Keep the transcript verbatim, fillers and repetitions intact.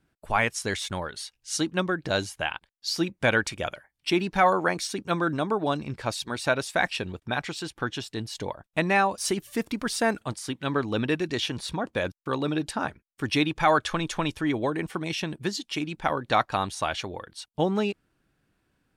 quiets their snores. Sleep Number does that. Sleep better together. J D Power ranks Sleep Number number one in customer satisfaction with mattresses purchased in-store. And now, save fifty percent on Sleep Number limited edition smart beds for a limited time. For J D Power twenty twenty-three award information, visit j d power dot com slash awards. Only